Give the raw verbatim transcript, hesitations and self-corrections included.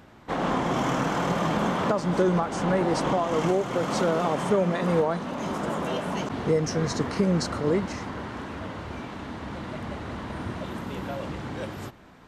Doesn't do much for me, this part of the walk, but uh, I'll film it anyway. The entrance to King's College.